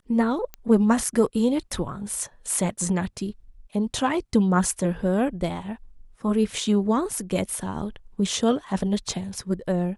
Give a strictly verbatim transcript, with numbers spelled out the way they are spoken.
"Now we must go in at once," said Snati, "and try to master her there, for if she once gets out, we shall have no chance with her."